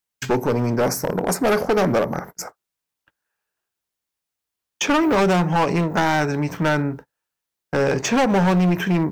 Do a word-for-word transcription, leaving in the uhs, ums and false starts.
بکنیم این داستان رو. مثلا برای خودم دارم حرف میزنم. چرا این آدم ها اینقدر میتونن، چرا ماها نمیتونیم